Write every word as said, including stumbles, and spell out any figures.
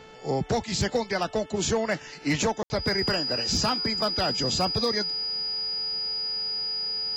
oh, pochi secondi alla conclusione, il gioco sta per riprendere, Samp in vantaggio, Sampdoria